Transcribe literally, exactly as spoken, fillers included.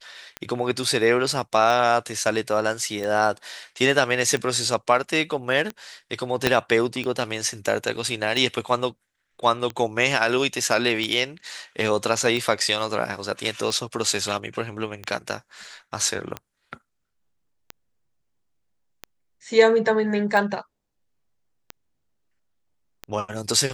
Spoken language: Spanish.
Y como que tu cerebro se apaga, te sale toda la ansiedad. Tiene también ese proceso, aparte de comer, es como terapéutico también sentarte a cocinar y después cuando, cuando comes algo y te sale bien, es otra satisfacción otra vez. O sea, tiene todos esos procesos. A mí, por ejemplo, me encanta hacerlo. Sí, a mí también me encanta. Bueno, entonces